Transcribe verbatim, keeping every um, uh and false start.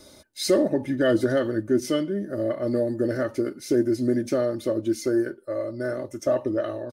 So hope you guys are having a good Sunday. Uh, I know I'm going to have to say this many times, so I'll just say it uh, now at the top of the hour.